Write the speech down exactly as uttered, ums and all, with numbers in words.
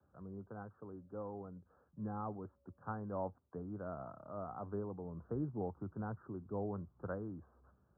I mean, you can actually go and now with the kind of data uh, available on Facebook, you can actually go and trace